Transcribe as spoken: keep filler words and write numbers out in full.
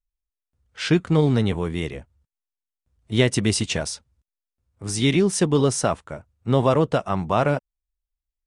Шикнул на него Вере. Я тебе сейчас. Взъярился было Савка, но ворота амбара